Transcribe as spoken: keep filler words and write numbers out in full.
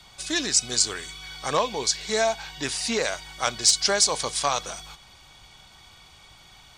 feel his misery, and almost hear the fear and distress of a father